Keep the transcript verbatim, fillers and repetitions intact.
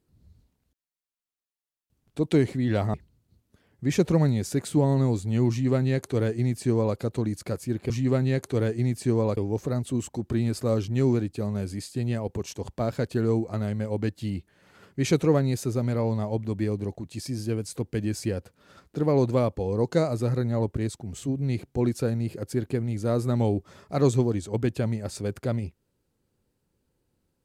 Toto je chvíľa. Vyšetrovanie sexuálneho zneužívania, ktoré iniciovala katolícka cirkev, zneužívania, ktoré iniciovala vo Francúzsku, priniesla až neuveriteľné zistenia o počtoch páchateľov a najmä obetí. Vyšetrovanie sa zameralo na obdobie od roku devätnásťstopäťdesiat. Trvalo dva a pol roka a zahŕňalo prieskum súdnych, policajných a cirkevných záznamov a rozhovory s obeťami a svedkami.